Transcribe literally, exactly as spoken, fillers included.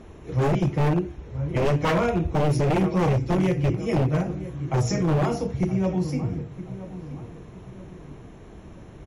radican en el cabal conocimiento de la historia que tienda a ser lo más objetiva posible.